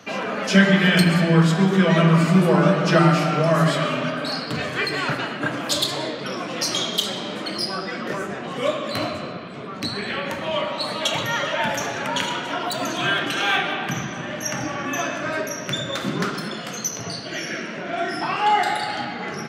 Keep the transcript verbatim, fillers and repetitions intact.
Checking in for Schuylkill number four, Josh Larson.